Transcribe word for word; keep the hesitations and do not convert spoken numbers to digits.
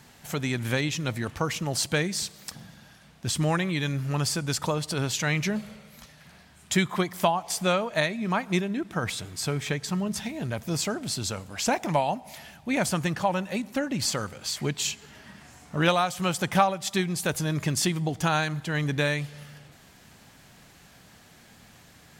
for the invasion of your personal space. This morning, you didn't want to sit this close to a stranger. Two quick thoughts, though. A, you might need a new person, so shake someone's hand after the service is over. Second of all, we have something called an eight thirty service, which I realize for most of the college students, that's an inconceivable time during the day.